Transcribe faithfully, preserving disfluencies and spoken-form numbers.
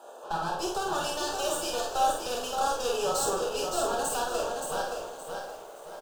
Víctor Molina es director técnico de Biosur. Víctor, buenas tardes.